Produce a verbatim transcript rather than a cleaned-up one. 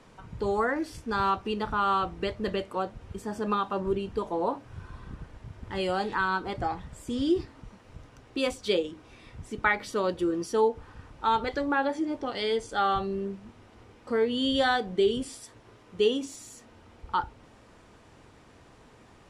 actors na pinaka-bet na bet ko at isa sa mga paborito ko. Ayun, um, eto, si P S J, si Park Seo-joon. So, um, itong magazine nito is um, Korea Days, Days, uh,